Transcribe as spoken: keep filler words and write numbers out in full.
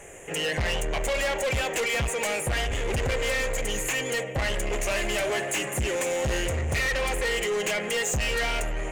Me high, a poly, a poly, a poly, I'm some sign. When you come here to me, see me pine, you try me a wet it, yo. Hey, I say you, you're me a shira.